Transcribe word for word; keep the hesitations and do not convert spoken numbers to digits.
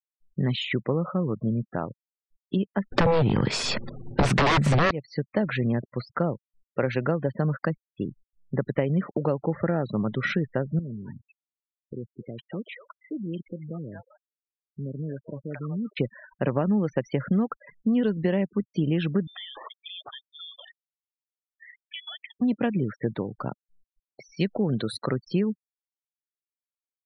нащупала холодный металл и остановилась. Взгляд зверя все так же не отпускал, прожигал до самых костей, до потайных уголков разума, души, сознания. Резкий толчок, и дверь поддалась. Нырнула в прохладной ночи, рванула со всех ног, не разбирая пути, лишь бы... Не продлился долго. В секунду скрутил